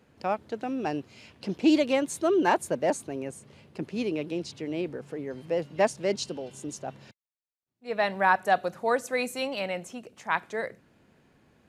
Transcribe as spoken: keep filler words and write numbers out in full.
Talk to them and compete against them. That's the best thing, is competing against your neighbor for your best vegetables and stuff. The event wrapped up with horse racing and antique tractor